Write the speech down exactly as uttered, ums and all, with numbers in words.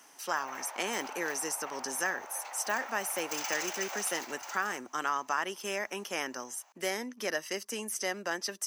flowers, and irresistible desserts. Start by saving thirty-three percent with Prime on all body care and candles. Then get a fifteen stem bunch of